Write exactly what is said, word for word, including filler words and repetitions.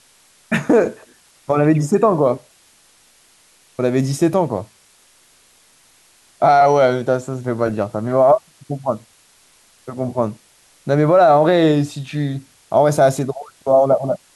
On avait dix-sept ans, quoi. On avait dix-sept ans, quoi. Ah ouais, mais t'as- ça, ça fait pas dire ça. Mais voilà, je peux comprendre. Je peux comprendre. Non, mais voilà, en vrai, si tu. En vrai, c'est assez drôle, tu vois, on a- on a-